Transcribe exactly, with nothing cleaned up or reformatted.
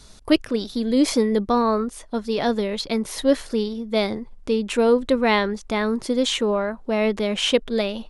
Quickly he loosened the bonds of the others, and swiftly then they drove the rams down to the shore where their ship lay.